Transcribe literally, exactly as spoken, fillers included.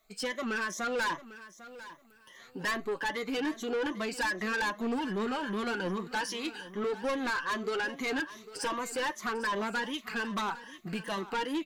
शिक्षाको महासंघला दानपो काटे थिएन चुनाव बैशाख घाला कुनु लोलो लोलो न रुपतासी लोगोन आन्दोलन थिएन समस्या छाङ्ना लबारी खाम्बा विकल्परी